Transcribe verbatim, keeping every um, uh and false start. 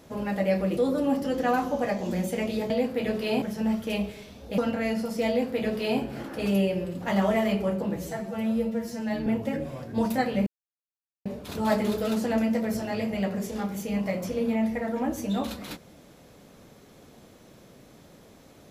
Una tarea colectiva. Todo nuestro trabajo para convencer a aquellas pero que personas que con redes sociales, pero que eh, a la hora de poder conversar con ellos personalmente, mostrarles los atributos no solamente personales de la próxima presidenta de Chile, Yanel Jara Román, sino